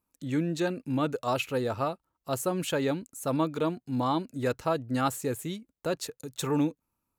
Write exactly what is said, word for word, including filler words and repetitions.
ಯುಂಜನ್ ಮದ್ ಆಶ್ರಯಃ ಅಸಂಶಯಂ ಸಮಗ್ರಂ ಮಾಂ ಯಥಾ ಜ್ಞಾಸ್ಯಸಿ ತಚ್ ಛೃಣು.